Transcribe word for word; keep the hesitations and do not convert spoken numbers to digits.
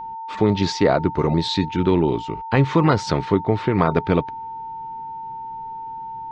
foi indiciado por homicídio doloso. A informação foi confirmada pela